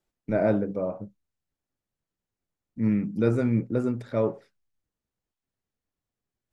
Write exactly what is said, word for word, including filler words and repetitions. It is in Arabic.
نقلب بقى. امم لازم لازم تخوف.